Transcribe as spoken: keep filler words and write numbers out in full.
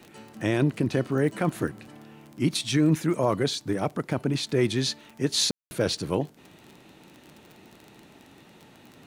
and contemporary comfort. Each June through August, the Opera Company stages its festival